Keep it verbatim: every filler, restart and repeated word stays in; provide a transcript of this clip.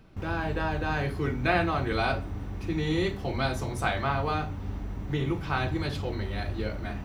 ได้ได้ได้คุณแน่นอนอยู่แล้วทีนี้ผมสงสัยมากว่ามีลูกค้าที่มาชมอย่างเงี้ยเยอะไหม